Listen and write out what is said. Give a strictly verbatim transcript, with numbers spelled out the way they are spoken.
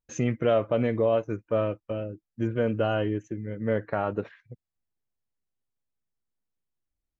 assim, para negócios, para desvendar esse mer- mercado.